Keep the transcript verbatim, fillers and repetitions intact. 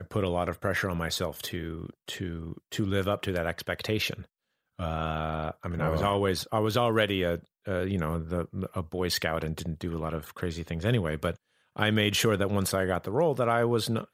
I put a lot of pressure on myself to to to live up to that expectation. Uh, I mean, oh. I was always I was already a, a you know the a Boy Scout and didn't do a lot of crazy things anyway. But I made sure that once I got the role, that I was not,